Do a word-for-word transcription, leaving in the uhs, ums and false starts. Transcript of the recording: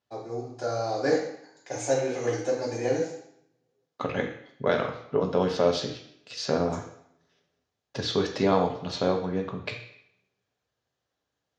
La pregunta B, cazar y recolectar materiales. Correcto. Bueno, pregunta muy fácil. Quizá te subestimamos, no sabemos muy bien con qué.